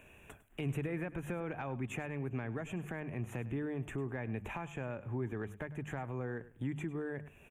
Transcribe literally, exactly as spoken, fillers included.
In today's episode, I will be chatting with my Russian friend and Siberian tour guide Natasha, who is a respected traveler, YouTuber,